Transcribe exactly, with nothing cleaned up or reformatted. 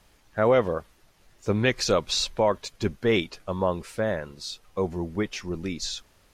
However, the mix-up sparked debate among fans over which release.